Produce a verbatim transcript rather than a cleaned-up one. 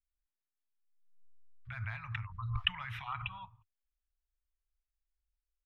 Beh, bello però, ma tu l'hai fatto?